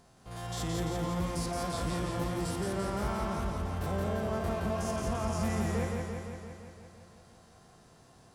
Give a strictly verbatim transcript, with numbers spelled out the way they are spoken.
Chegou a mensagem, eu vou esperar.